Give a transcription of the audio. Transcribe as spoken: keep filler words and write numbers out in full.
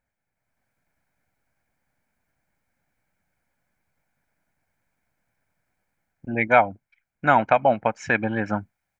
Legal. Não, tá bom, pode ser, beleza.